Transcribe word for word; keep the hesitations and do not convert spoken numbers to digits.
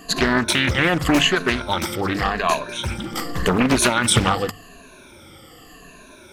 It's guaranteed and free shipping on forty-nine dollars. The redesigned Sonata